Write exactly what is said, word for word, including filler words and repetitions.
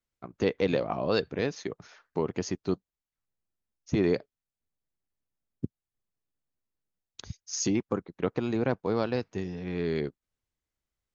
bastante elevado de precio, porque si tú, si de- sí, porque creo que la libra de pollo vale de